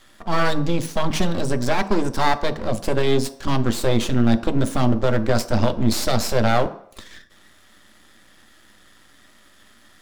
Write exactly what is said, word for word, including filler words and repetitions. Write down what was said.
R and D function is exactly the topic of today's conversation, and I couldn't have found a better guest to help me suss it out.